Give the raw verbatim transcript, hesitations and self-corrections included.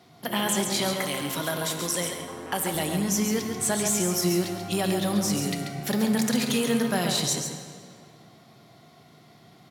Azetgelcrème van La Roche-Posay. Azelaïnezuur, salicylzuur, hyaluronzuur. Vermindert terugkerende puistjes.